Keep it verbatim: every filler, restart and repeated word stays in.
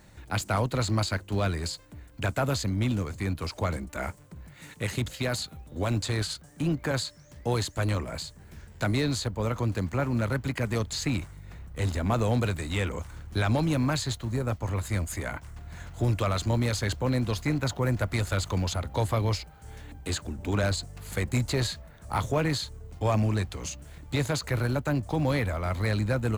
hasta otras más actuales, datadas en mil novecientos cuarenta, egipcias, guanches, incas o españolas. También se podrá contemplar una réplica de Otzi, el llamado hombre de hielo, la momia más estudiada por la ciencia. Junto a las momias se exponen doscientas cuarenta piezas como sarcófagos, esculturas, fetiches, ajuares o amuletos, piezas que relatan cómo era la realidad de los